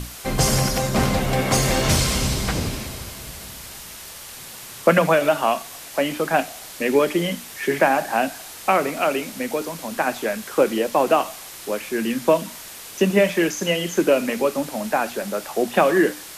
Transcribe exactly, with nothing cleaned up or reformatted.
观众朋友们好，欢迎收看美国之音时事大家谈二零二零美国总统大选特别报道，我是林峰。今天是四年一次的美国总统大选的投票日，